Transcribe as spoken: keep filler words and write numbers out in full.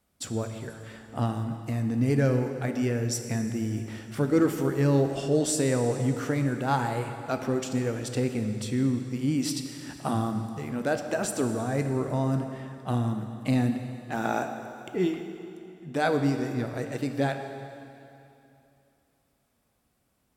what here. Um, and the NATO ideas and the for good or for ill wholesale Ukraine or die approach NATO has taken to the East, um, you know, that's, that's the ride we're on. Um, and uh, it, that would be, the, you know, I, I think that